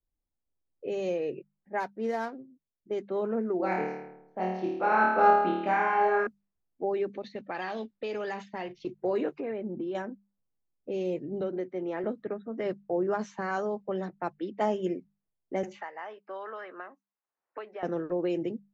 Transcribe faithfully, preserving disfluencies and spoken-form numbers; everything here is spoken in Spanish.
eh, rápida de todos los lugares, salchipapa, picada, pollo por separado, pero la salchipollo que vendían, eh, donde tenían los trozos de pollo asado con las papitas y la ensalada y todo lo demás, pues ya no lo venden.